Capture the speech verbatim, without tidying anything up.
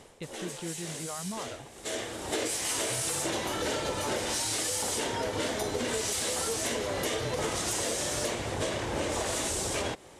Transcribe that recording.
It figured in the Armada.